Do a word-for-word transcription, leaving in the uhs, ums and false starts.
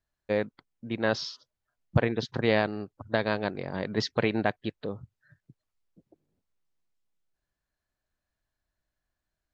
dinas perindustrian perdagangan ya, Disperindak gitu.